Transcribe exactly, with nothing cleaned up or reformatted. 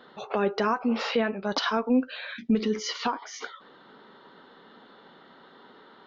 auch bei Datenfernübertragung mittels Fax.